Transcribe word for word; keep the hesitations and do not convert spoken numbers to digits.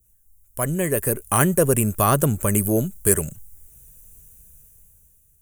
பண்ணழகர் ஆண்டவரின் பாதம் பணிவோம் பெறும்.